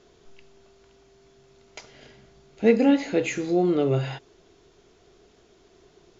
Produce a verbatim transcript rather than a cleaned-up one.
поиграть хочу в умного